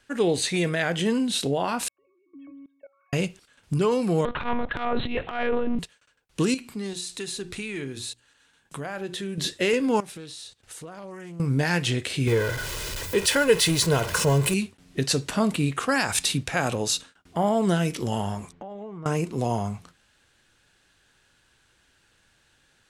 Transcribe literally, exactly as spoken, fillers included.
Turtles, he imagines, loft. No more Kamikaze Island. Bleakness disappears. Gratitude's amorphous, flowering magic here. Eternity's not clunky. It's a punky craft he paddles all night long, all night long.